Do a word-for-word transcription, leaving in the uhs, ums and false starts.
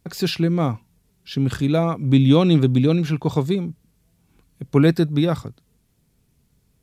גלקסיה שלמה, שמכילה ביליונים וביליונים של כוכבים, פולטת ביחד.